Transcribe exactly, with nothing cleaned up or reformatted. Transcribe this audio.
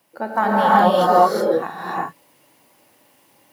ก็ตอนนี้ก็คือค่ะ